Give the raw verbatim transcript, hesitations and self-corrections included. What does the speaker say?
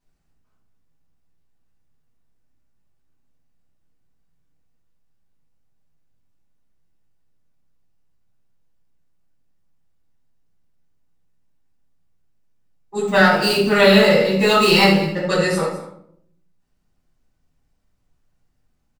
Pucha, y, pero él, él quedó bien después de eso.